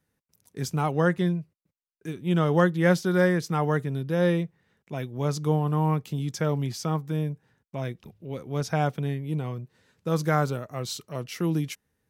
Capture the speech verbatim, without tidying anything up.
it's not working. It, you know, it worked yesterday. It's not working today. Like, what's going on? Can you tell me something? Like, what what's happening? You know, those guys are are, are truly